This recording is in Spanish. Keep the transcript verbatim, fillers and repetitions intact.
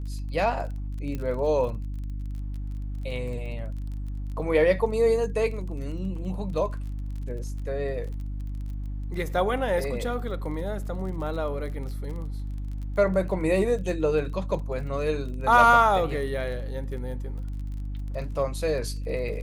ya, y luego, eh, como ya había comido ahí en el Tec, me comí un, un hot dog de este... Y está buena, he eh, escuchado que la comida está muy mala ahora que nos fuimos. Pero me comí de ahí de, de lo del Costco, pues, no del... De ah, la ok, ya, ya, ya entiendo, ya entiendo. Entonces, eh,